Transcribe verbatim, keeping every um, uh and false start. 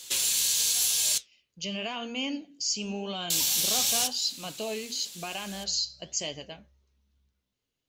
Generalment simulen roques, matolls, baranes, etcètera.